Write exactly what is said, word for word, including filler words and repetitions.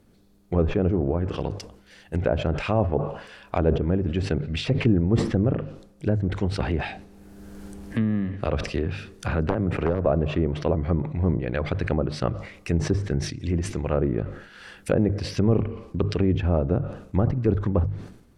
وهذا الشيء أنا أشوفه وايد غلط. أنت عشان تحافظ على جمالية الجسم بشكل مستمر لازم تكون صحيح. مم. عرفت كيف؟ احنا دائما في الرياضة عندنا شيء مصطلح مهم مهم يعني أو حتى كمال الأجسام consistency اللي هي الاستمرارية. فإنك تستمر بالطريق هذا ما تقدر تكون